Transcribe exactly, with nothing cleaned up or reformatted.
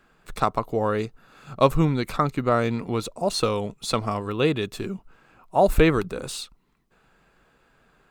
Kapakwari, of whom the concubine was also somehow related to, all favored this.